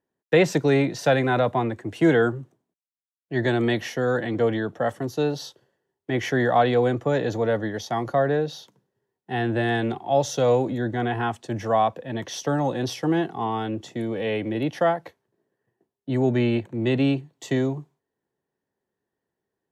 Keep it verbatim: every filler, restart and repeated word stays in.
basically, setting that up on the computer, you're going to make sure and go to your preferences. Make sure your audio input is whatever your sound card is. And then also, you're going to have to drop an external instrument onto a MIDI track. You will be MIDI to